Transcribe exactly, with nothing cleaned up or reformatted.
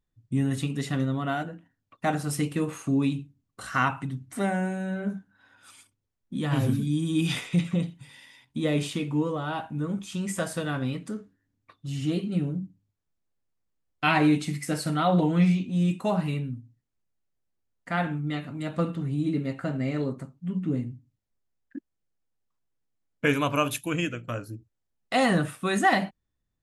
E eu ainda tinha que deixar minha namorada. Cara, eu só sei que eu fui rápido. Pã. E aí. E aí chegou lá, não tinha estacionamento de jeito nenhum. Aí eu tive que estacionar longe e ir correndo. Cara, minha, minha panturrilha, minha canela, tá tudo doendo. Fez uma prova de corrida, quase. É, pois é.